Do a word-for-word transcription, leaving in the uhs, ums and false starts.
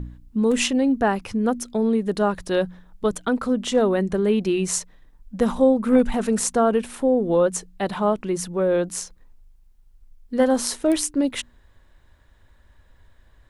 motioning back not only the doctor, but Uncle Joe and the ladies, the whole group having started forward at Hartley's words. "Let us first make sure